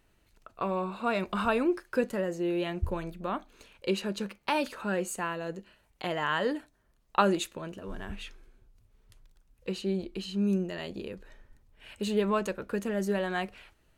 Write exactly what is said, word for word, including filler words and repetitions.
a, hajunk, a hajunk kötelező ilyen kontyba, és ha csak egy hajszálad eláll, az is pontlevonás. És így, és így minden egyéb. És ugye voltak a kötelező elemek,